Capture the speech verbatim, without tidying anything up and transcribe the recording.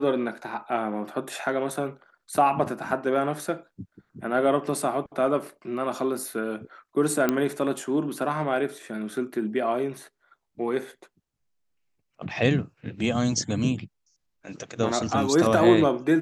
تقدر انك تحققها، ما بتحطش حاجة مثلا صعبة تتحدى بيها نفسك. يعني انا جربت اصلا احط هدف ان انا اخلص آه، كورس الماني في ثلاث شهور، بصراحة ما عرفتش، يعني وصلت البي اينس ووقفت. طب حلو، البي اينس جميل، انت كده ما وصلت انا وقفت لمستوى اول ما هاي. بديت